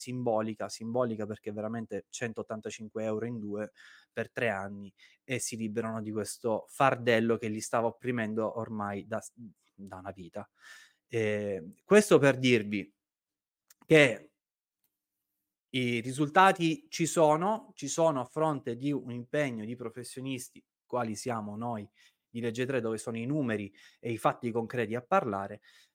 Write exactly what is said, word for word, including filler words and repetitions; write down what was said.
simbolica, simbolica perché veramente centottantacinque euro in due per tre anni e si liberano di questo fardello che li stava opprimendo ormai da, da una vita. Eh, questo per dirvi che i risultati ci sono, ci sono a fronte di un impegno di professionisti, quali siamo noi di Legge tre, dove sono i numeri e i fatti concreti a parlare,